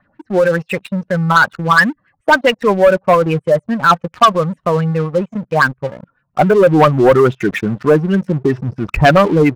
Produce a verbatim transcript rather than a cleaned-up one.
water restrictions from March first, subject to a water quality assessment after problems following the recent downpour. Under Level one water restrictions, residents and businesses cannot leave